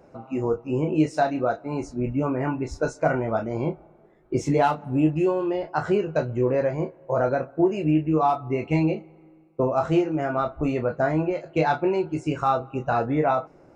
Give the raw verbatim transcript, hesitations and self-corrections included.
की होती हैं, ये सारी बातें इस वीडियो में हम डिस्कस करने वाले हैं, इसलिए आप वीडियो में आखिर तक जुड़े रहें। और अगर पूरी वीडियो आप देखेंगे तो आखिर में हम आपको ये बताएंगे कि अपने किसी ख्वाब की ताबीर आप